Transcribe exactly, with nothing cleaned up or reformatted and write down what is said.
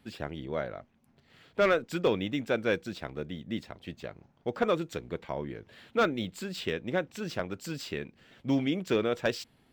自强以外啦。当然，直斗你一定站在自强的 立, 立场去讲。我看到是整个桃园。那你之前，你看自强的之前，鲁明哲呢才